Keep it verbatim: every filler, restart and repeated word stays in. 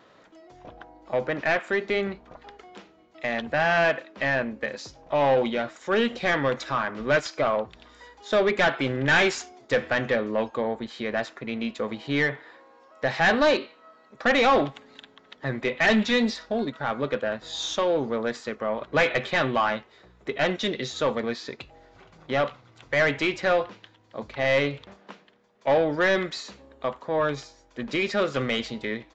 Open everything. And that and this. Oh yeah, free camera time. Let's go. So we got the nice Defender logo over here. That's pretty neat over here. The headlight, pretty old. And the engines, holy crap, look at that. So realistic, bro. Like, I can't lie. The engine is so realistic. Yep, very detailed. Okay. Old rims, of course. The detail is amazing, dude.